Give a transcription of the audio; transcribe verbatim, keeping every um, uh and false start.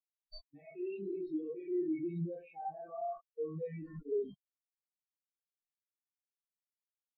Mechelen is located within the Shire of Oldendale.